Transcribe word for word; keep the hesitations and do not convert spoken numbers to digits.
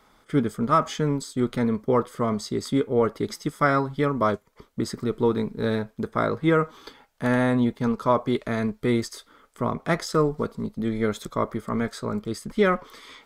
few different options. You can import from C S V or T X T file here by basically uploading uh, the file here, and you can copy and paste from Excel. What you need to do here is to copy from Excel and paste it here.